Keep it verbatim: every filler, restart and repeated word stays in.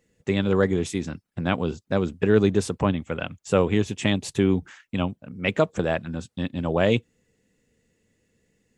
at the end of the regular season. And that was, that was bitterly disappointing for them. So here's a chance to, you know, make up for that in a, in a way.